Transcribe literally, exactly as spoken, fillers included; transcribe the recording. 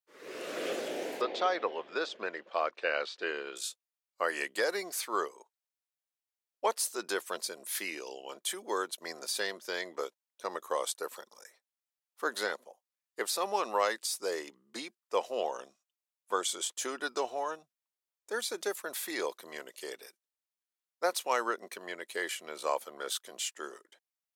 The title of this mini-podcast is, Are You Getting Through? What's the difference in feel when two words mean the same thing but come across differently? For example, if someone writes they beeped the horn versus tooted the horn, there's a different feel communicated. That's why written communication is often misconstrued.